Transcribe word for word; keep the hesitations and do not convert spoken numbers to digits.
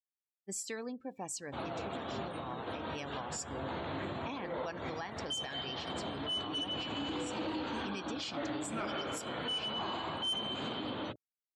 the Sterling Professor of International Law at Yale Law School, and one of the Lantos Foundation's Rule of Law lecturers, in addition to his legal scholarship.